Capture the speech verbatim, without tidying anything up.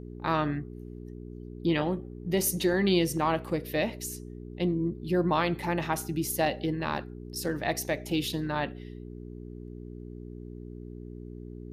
Um, you know, this journey is not a quick fix, and your mind kind of has to be set in that sort of expectation that